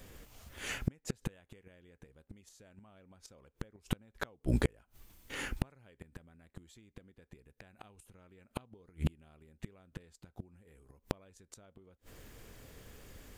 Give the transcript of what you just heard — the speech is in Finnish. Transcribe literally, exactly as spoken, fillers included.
Metsästäjäkeräilijät eivät missään maailmassa ole perustaneet kaupunkeja. Parhaiten tämä näkyy siitä, mitä tiedetään Australian aboriginaalien tilanteesta, kun eurooppalaiset saapuivat